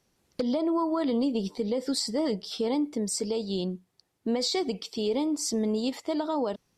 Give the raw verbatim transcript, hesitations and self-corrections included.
Llan wawalen ideg tella tussda deg kra n tmeslayin, maca deg tira nesmenyif talɣa war talɣa.